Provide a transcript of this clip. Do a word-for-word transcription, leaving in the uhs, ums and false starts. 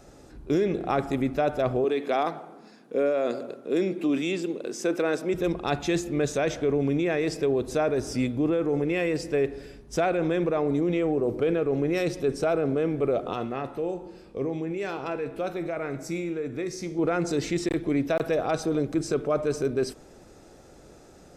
în activitatea Horeca, în turism, să transmitem acest mesaj că România este o țară sigură, România este țară membră a Uniunii Europene, România este țară membră a NATO, România are toate garanțiile de siguranță și securitate astfel încât să poată să desfășoare